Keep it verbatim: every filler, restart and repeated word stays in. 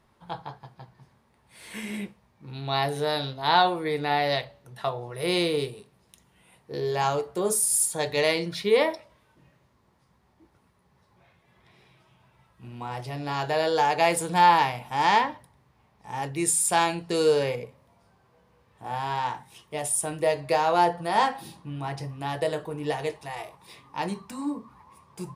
माझं नाव विनायक धावडे. लावतो सगळ्यांची माझ्या नादाला लागायचं नाही. हा आधीच सांगतोय. हा या समध्या गावात ना माझ्या नादाला कोणी लागत नाही. आणि तू